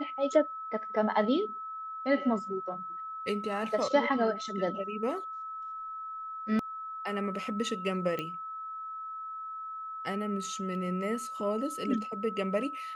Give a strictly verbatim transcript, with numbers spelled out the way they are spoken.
حاجة كانت كمقادير كانت مظبوطة، ما انتي عارفة كانتش فيها اقولك حاجة على وحشة حاجة بجد. غريبة؟ مم. انا ما بحبش الجمبري. انا مش من الناس خالص اللي بتحب الجمبري.